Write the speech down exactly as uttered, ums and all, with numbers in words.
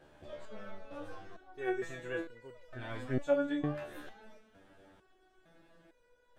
So, yeah, this injury has been good. You know, it's been challenging.